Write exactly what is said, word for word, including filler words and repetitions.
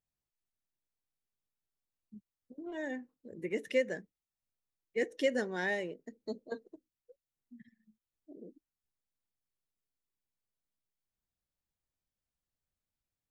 آه، دي جت كده، جت كده معايا.